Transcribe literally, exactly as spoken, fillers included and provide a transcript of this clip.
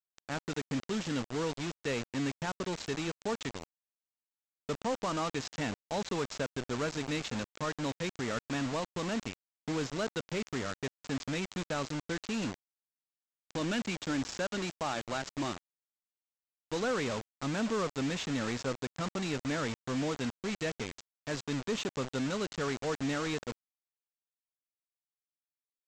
after the conclusion of World Youth Day in the capital city of Portugal. The Pope on August tenth also accepted the resignation of Cardinal Patriarch Manuel Clemente, who has led the Patriarchate since May two thousand thirteen. Clemente turned seventy-five last month. Valerio, a member of the missionaries of the Company of Mary for more than three decades, has been Bishop of the Military Ordinariate of